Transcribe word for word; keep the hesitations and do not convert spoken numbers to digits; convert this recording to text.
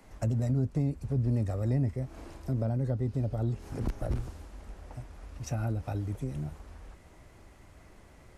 අද බැලුවොත් ඉපදුනේ ගවලෙනක බලන්න අපේ තියෙන පල්ලි පල්ලි විශාල පල්ලි තියෙනවා.